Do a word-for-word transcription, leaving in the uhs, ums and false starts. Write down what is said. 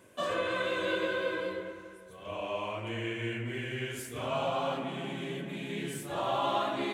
Stani mi, stani mi, stani